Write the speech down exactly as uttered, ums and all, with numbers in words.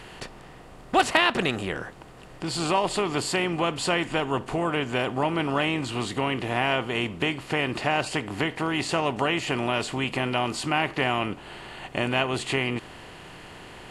What's happening here? This is also the same website that reported that Roman Reigns was going to have a big, fantastic victory celebration last weekend on SmackDown, and that was changed.